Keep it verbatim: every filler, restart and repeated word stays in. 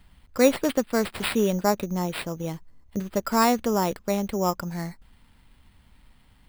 Grace was the first to see and recognize Sylvia, and with a cry of delight ran to welcome her.